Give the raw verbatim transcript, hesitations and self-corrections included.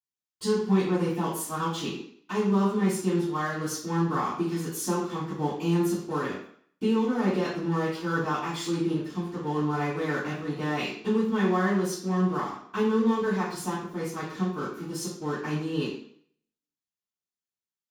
to the point where they felt slouchy. I love my Skims wireless form bra because it's so comfortable and supportive. The older I get, the more I care about actually being comfortable in what I wear every day. And with my wireless form bra, I no longer have to sacrifice my comfort for the support I need.